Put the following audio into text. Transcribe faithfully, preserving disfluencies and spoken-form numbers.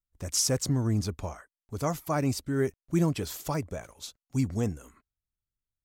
that sets Marines apart. With our fighting spirit, we don't just fight battles, we win them.